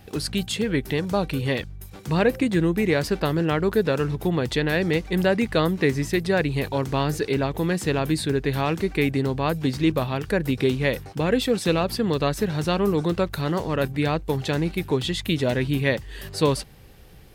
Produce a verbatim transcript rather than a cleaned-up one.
उसकी छह विकेटें बाकी हैं। भारत की जनूबी रियासत तमिलनाडु के दारुल हुकूमत चेन्नई में इमदादी काम तेजी से जारी हैं और बाज़ इलाकों में सैलाबी सूरत हाल के कई दिनों बाद बिजली बहाल कर दी गई है। बारिश और सैलाब से मुतासिर हजारों लोगों तक खाना और अद्वियात पहुंचाने की कोशिश की जा रही है। सौ